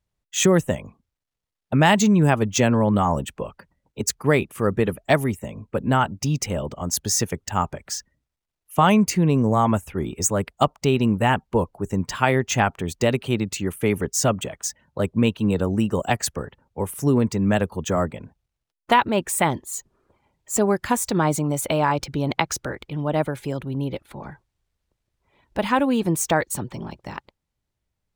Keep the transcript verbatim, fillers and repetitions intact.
Sure thing. Imagine you have a general knowledge book. It's great for a bit of everything, but not detailed on specific topics. Fine-tuning Llama three is like updating that book with entire chapters dedicated to your favorite subjects, like making it a legal expert or fluent in medical jargon. That makes sense. So we're customizing this A I to be an expert in whatever field we need it for. But how do we even start something like that?